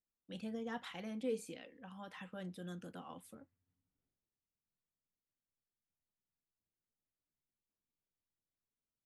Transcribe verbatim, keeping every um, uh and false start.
每天在家排练这些，然后他说你就能得到 offer。